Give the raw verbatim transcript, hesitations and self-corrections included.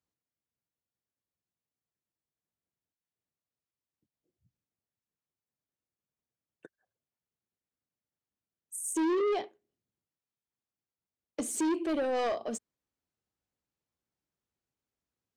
Sí, sí, pero, o